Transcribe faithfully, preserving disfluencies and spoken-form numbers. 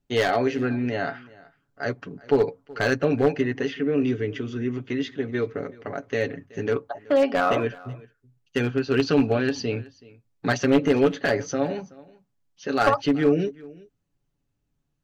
É álgebra linear. Aí, pô, pô, o cara é tão bom que ele até escreveu um livro, a gente usa o livro que ele escreveu pra, pra matéria, entendeu? Que Tem legal. os, tem os professores que são bons assim. Mas também tem outros, cara, que são, sei lá, tive um.